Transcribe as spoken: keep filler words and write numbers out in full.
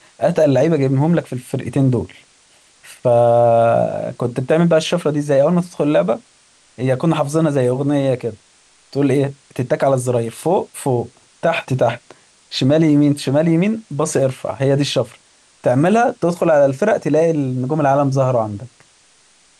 اتقل لعيبه جايبهم لك في الفرقتين دول. فكنت بتعمل بقى الشفره دي ازاي؟ اول ما تدخل اللعبه، هي كنا حافظينها زي اغنيه كده، تقول ايه؟ تتك على الزراير، فوق فوق، تحت تحت، شمال يمين شمال يمين، باص ارفع. هي دي الشفره، تعملها تدخل على الفرق تلاقي النجوم العالم ظهروا عندك.